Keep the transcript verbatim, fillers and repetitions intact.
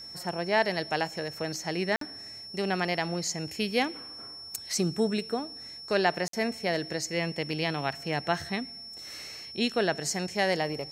Desarrollar en el Palacio de Fuensalida de una manera muy sencilla, sin público, con la presencia del presidente Emiliano García Paje y con la presencia de la directora